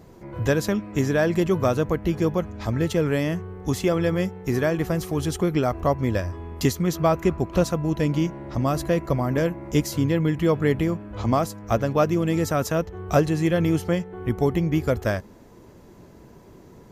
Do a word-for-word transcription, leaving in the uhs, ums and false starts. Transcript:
दरअसल इजराइल के जो गाजा पट्टी के ऊपर हमले चल रहे हैं, उसी हमले में इजराइल डिफेंस फोर्सेस को एक लैपटॉप मिला है, जिसमें इस बात के पुख्ता सबूत हैं कि हमास का एक कमांडर, एक सीनियर मिलिट्री ऑपरेटिव हमास आतंकवादी होने के साथ साथ अल जजीरा न्यूज में रिपोर्टिंग भी करता है।